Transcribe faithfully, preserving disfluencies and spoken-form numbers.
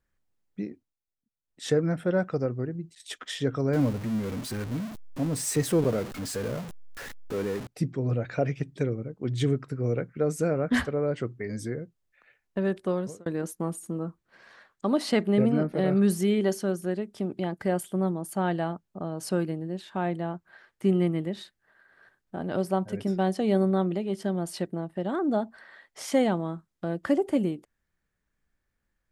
Bir Şebnem Ferah kadar böyle bir çıkış yakalayamadı, bilmiyorum sebebini. Ama ses olarak mesela, böyle tip olarak, hareketler olarak, o cıvıklık olarak biraz daha Rockstar'a daha çok benziyor. Evet, doğru O söylüyorsun aslında. Ama Şebnem'in Şebnem e, Ferah müziğiyle sözleri kim yani kıyaslanamaz. Hala e, söylenilir, hala dinlenilir. Yani Özlem Tekin evet. bence yanından bile geçemez Şebnem Ferah'ın da şey ama e, kaliteliydi.